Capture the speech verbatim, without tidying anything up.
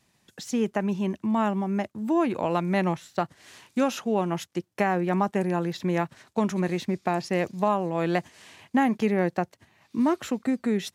siitä, mihin maailmamme voi olla menossa, jos huonosti käy ja materialismi ja konsumerismi pääsee valloille. Näin kirjoitat: maksukykyistä